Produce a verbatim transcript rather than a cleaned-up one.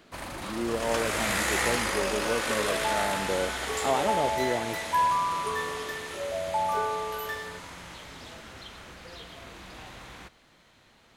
We were all like on the phone because there was no like on the. Oh, I don't know if we were on.